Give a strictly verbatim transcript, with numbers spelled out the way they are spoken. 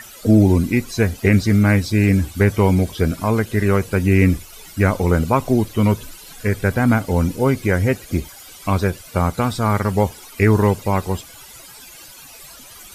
Kuulun itse ensimmäisiin vetoomuksen allekirjoittajiin ja olen vakuuttunut, että tämä on oikea hetki asettaa tasa-arvo Eurooppaa koskien